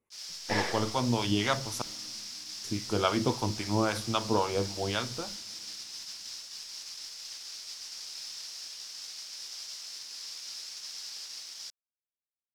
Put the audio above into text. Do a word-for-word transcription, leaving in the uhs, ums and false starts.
por lo cual cuando llega a pasar, si el hábito continúa, es una probabilidad muy alta.